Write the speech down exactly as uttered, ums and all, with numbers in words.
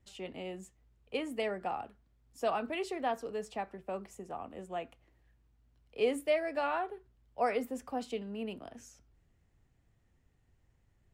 question is, is there a God? So I'm pretty sure that's what this chapter focuses on, is like, is there a God? Or is this question meaningless?